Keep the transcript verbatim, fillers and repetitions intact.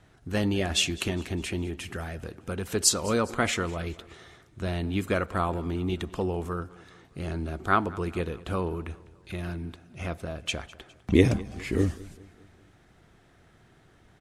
then yes, you can continue to drive it. But if it's the oil pressure light, then you've got a problem and you need to pull over and uh, probably get it towed and have that checked. Yeah, sure.